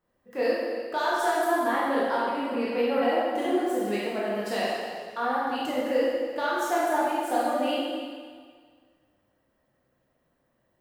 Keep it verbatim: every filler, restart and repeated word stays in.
க்கு Constanza manual அப்படிங்கக்கூடிய பெண்ணோட திருமணம் செஞ்சு வைக்கப்பட்டிருந்துச்சு. ஆனா பீட்டருக்கு கான்ஸ்டான்சாவின் சகோதரி